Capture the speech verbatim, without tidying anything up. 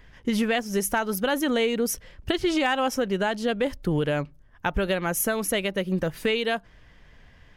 e diversos estados brasileiros prestigiaram a solenidade de abertura. A programação segue até quinta-feira,